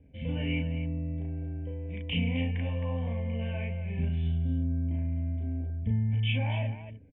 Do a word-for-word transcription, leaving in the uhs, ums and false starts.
It can't go on like this. I tried.